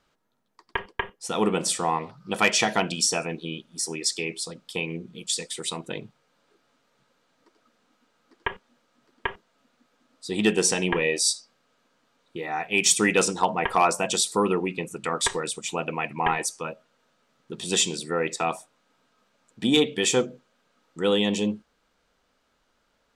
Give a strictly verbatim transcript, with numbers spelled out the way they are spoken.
So that would have been strong. And if I check on d seven, he easily escapes, like king h six or something. So he did this anyways. Yeah, h three doesn't help my cause. That just further weakens the dark squares, which led to my demise, but the position is very tough. b eight bishop? Really, Engine?